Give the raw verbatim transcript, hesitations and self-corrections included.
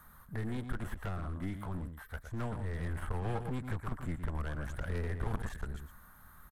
レニー・トリスターのリー・コニッツたちの演奏をにきょく聴いてもらいました。えー、どうでしたでしょうか。